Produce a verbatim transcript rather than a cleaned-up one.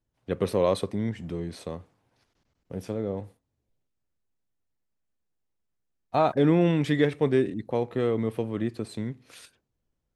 Já pra celular só tem uns dois só. Mas isso é legal. Ah, eu não cheguei a responder e qual que é o meu favorito, assim.